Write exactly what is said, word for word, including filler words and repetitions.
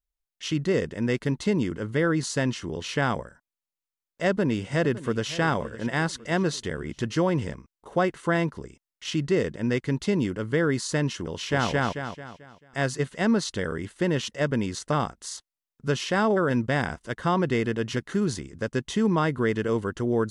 She did, and they continued a very sensual shower. Ebony headed for the shower and asked Emissary to join him. Quite frankly, she did, and they continued a very sensual shower. As if Emissary finished Ebony's thoughts. The shower and bath accommodated a jacuzzi that the two migrated over towards.